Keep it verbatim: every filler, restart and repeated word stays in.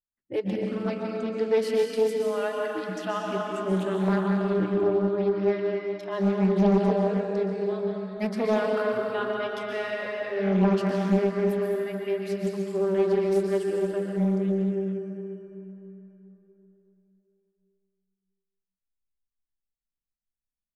Ve bir kuruma gittiğimde de şey kesin olarak itiraf etmiş olacağım. Ben bu olmayı ve kendimi uzaklıyorum dediğim net olarak kabullenmek ve başkalarına gözlemlemek benim için çok zorlayıcı bir süreç olacak.